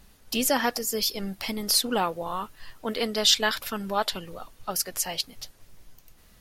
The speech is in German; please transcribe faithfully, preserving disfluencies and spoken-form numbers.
Dieser hatte sich im Peninsular War und in der Schlacht von Waterloo ausgezeichnet.